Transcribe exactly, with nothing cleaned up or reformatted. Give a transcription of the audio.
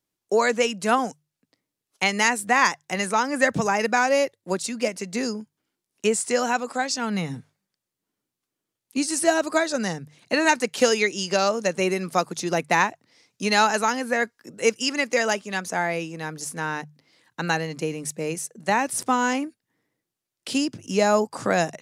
or they don't. And that's that. And as long as they're polite about it, what you get to do is still have a crush on them. You should still have a crush on them. It doesn't have to kill your ego that they didn't fuck with you like that. You know, as long as they're, if, even if they're like, you know, I'm sorry, you know, I'm just not, I'm not in a dating space. That's fine. Keep yo crud.